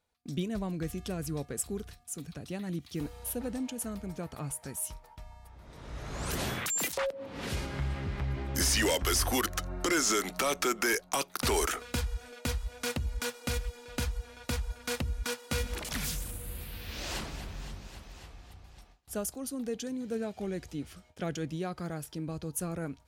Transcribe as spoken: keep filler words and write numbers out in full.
Bine v-am găsit la Ziua pe scurt, sunt Tatiana Lipkin. Să vedem ce s-a întâmplat astăzi. Ziua pe scurt, prezentată de Actor. S-a scurs un deceniu de la Colectiv, tragedia care a schimbat o țară.